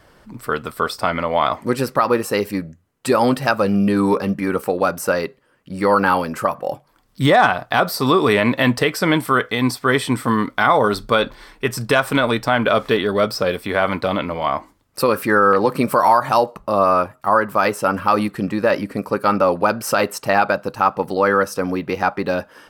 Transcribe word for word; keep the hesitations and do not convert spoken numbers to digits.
for the first time in a while. Which is probably to say if you don't have a new and beautiful website, you're now in trouble. Yeah, absolutely. And and take some infor- inspiration from ours, but it's definitely time to update your website if you haven't done it in a while. So if you're looking for our help, uh, our advice on how you can do that, you can click on the websites tab at the top of Lawyerist, and we'd be happy to